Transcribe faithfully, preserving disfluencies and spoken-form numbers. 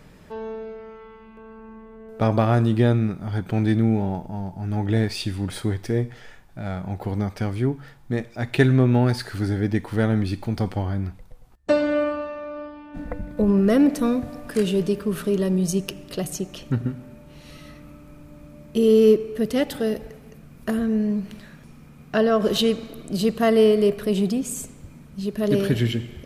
Barbara Nigan, répondez-nous en, en, en anglais si vous le souhaitez, euh, en cours d'interview, mais à quel moment est-ce que vous avez découvert la musique contemporaine ? Au même temps que je découvrais la musique classique. Mm-hmm. Et peut-être... Euh, alors, j'ai, j'ai pas les, les préjudices. J'ai pas les, les préjugés.